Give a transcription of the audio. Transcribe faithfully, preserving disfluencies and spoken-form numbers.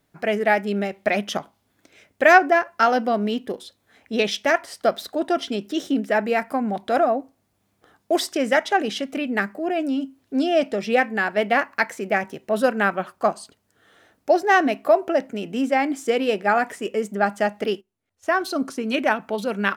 Prezradíme prečo. Pravda alebo mýtus? Je štart-stop skutočne tichým zabijakom motorov? Už ste začali šetriť na kúrení? Nie je to žiadna veda, ak si dáte pozor na vlhkosť. Poznáme kompletný dizajn série Galaxy S dvadsaťtri. Samsung si nedal pozor na